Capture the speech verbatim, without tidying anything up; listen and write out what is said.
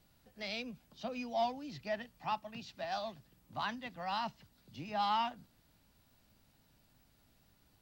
Name, so you always get it properly spelled. Van de Graaff, G R